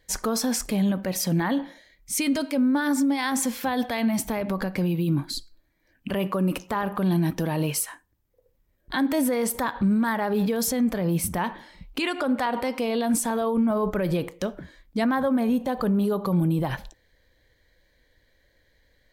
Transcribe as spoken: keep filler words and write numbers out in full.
Las cosas que en lo personal siento que más me hace falta en esta época que vivimos. Reconectar con la naturaleza. Antes de esta maravillosa entrevista, quiero contarte que he lanzado un nuevo proyecto llamado Medita Conmigo Comunidad.